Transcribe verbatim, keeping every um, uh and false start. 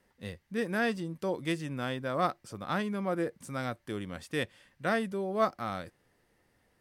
えで内陣と下陣の間はその相の間でつながっておりまして、雷道はあ